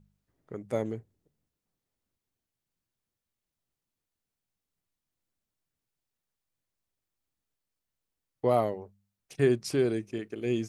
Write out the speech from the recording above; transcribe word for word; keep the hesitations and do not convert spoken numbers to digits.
Contame. Wow. Qué chévere, ¿qué, qué le